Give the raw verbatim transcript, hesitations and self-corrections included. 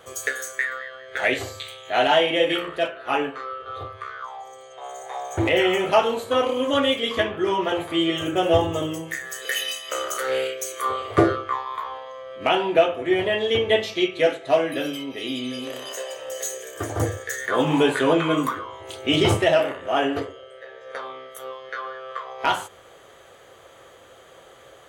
Geister leider Winterkalt. Er hat uns der wonniglichen Blumen viel benommen. Manga grünen Linden steht ihr tollen Drin. Unbesungen ist der Wald.